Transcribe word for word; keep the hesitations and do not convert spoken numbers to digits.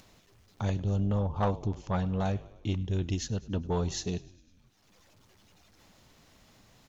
I don't know how to find life in the desert, the boy said.